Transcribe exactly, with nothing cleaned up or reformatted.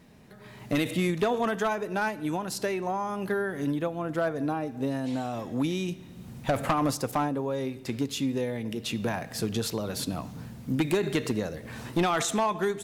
And if you don't want to drive at night, you want to stay longer, and you don't want to drive at night, then uh, we have promised to find a way to get you there and get you back. So just let us know. Be good, get together. You know, our small groups